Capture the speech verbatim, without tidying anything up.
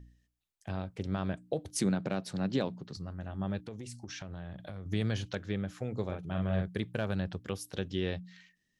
keď máme opciu na prácu na diaľku, to znamená, máme to vyskúšané, vieme, že tak vieme fungovať, máme pripravené to prostredie